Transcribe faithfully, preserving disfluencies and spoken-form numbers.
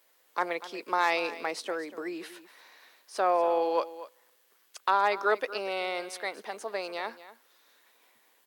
I'm going to keep my, my story brief. So I grew up in Scranton, Pennsylvania.